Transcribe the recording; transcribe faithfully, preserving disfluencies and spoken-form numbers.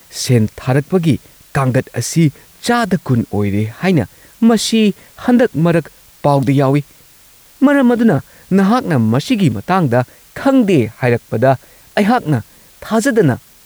ꯁꯦꯟ ꯊꯥꯔꯛꯄꯒꯤ ꯀꯥꯡꯒꯠ ꯑꯁꯤ ꯆꯥꯗ ꯀꯨꯟ ꯑꯣꯏꯔꯦ ꯍꯥꯏꯅ ꯃꯁꯤ ꯍꯟꯗꯛ ꯃꯔꯛ ꯄꯥꯎꯗ ꯌꯥꯎꯏ꯫ ꯃꯔꯝ ꯑꯗꯨꯅ ꯅꯍꯥꯛꯅ ꯃꯁꯤꯒꯤ ꯃꯇꯥꯡꯗ ꯈꯪꯗꯦ ꯍꯥꯏꯔꯛꯄꯗ ꯑꯩꯍꯥꯛꯅ ꯊꯥꯖꯗꯅ